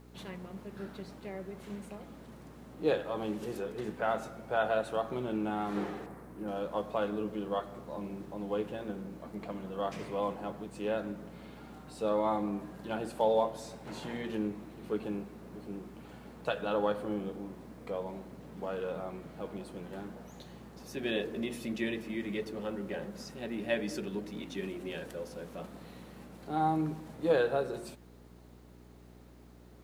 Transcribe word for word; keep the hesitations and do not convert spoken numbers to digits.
Shane Mumford with just Jared Witts in the side? Yeah, I mean, he's a he's a power, powerhouse ruckman, and um, you know, I played a little bit of ruck on, on the weekend, and I can come into the ruck as well and help Witzy out. And so, um, you know, his follow-ups is huge, and if we can we can take that away from him, it will go a long way to um, helping us win the game. It's been a, an interesting journey for you to get to one hundred games. How do you, how have you sort of looked at your journey in the A F L so far? Um, yeah, it has. It's